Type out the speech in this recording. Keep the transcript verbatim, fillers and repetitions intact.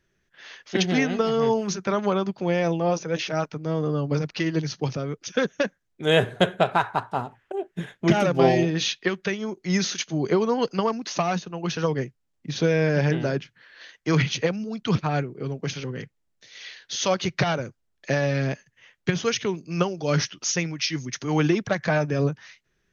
Foi tipo, "Ih, Uhum, uhum. não, você tá namorando com ela, nossa, ela é chata. Não, não, não, mas é porque ele era insuportável. É. Muito Cara, bom. mas eu tenho isso, tipo, eu não, não é muito fácil eu não gostar de alguém. Isso é a Uhum. realidade. Eu, é muito raro eu não gostar de alguém. Só que, cara, é, pessoas que eu não gosto sem motivo, tipo, eu olhei pra cara dela